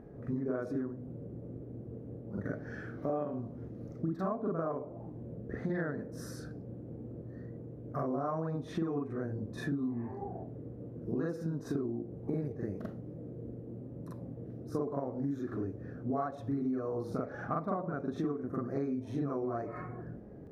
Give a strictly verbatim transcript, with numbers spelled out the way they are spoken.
Can you guys hear me? Okay. Um, we talked about parents allowing children to listen to anything, so-called musically, watch videos. Uh, I'm talking about the children from age, you know, like